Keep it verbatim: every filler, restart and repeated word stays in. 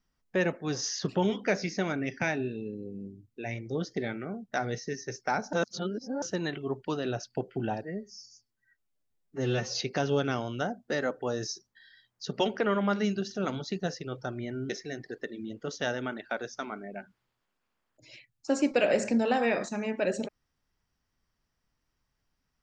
Pero pues supongo que así se maneja el, la industria, ¿no? A veces estás, son- estás en el grupo de las populares, de las chicas buena onda, pero pues supongo que no nomás la industria de la música, sino también es el entretenimiento se ha de manejar de esa manera. O sea, sí, pero es que no la veo. O sea, a mí me parece